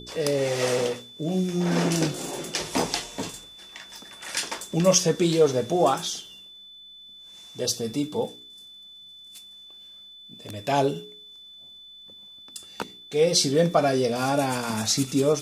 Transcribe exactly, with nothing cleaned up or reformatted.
eh, un, unos cepillos de púas de este tipo, de metal, que sirven para llegar a sitios